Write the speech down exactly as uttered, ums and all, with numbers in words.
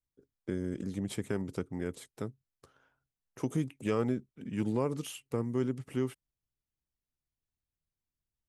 E, ilgimi çeken bir takım gerçekten. Çok iyi yani, yıllardır ben böyle bir playoff